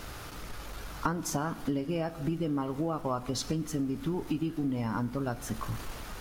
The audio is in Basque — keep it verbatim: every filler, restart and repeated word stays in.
Antza, legeak bide malguagoak eskaintzen ditu hirigunea antolatzeko.